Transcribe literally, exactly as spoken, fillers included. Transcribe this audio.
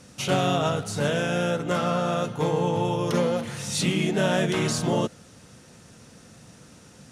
Наша церна кора, синови смотрит.